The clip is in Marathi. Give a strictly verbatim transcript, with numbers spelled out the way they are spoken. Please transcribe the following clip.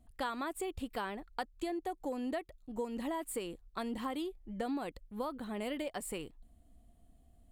कामाचे ठिकाण अत्यंत कोंदट गोंधळाचे अंधारी दमट व घाणेरडे असे.